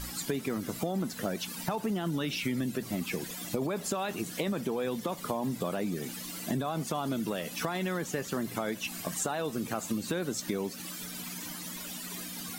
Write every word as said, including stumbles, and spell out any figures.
speaker and performance coach, helping unleash human potential. Her website is emma doyle dot com dot a u. And I'm Simon Blair, trainer, assessor and coach of sales and customer service skills